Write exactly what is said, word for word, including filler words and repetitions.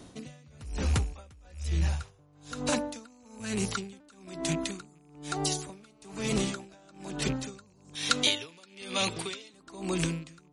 I'll do anything you tell me to do, just for me to win you. I'm what to do.